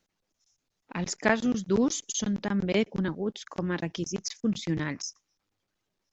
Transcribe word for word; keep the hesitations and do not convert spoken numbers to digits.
Els casos d'ús són també coneguts com a requisits funcionals.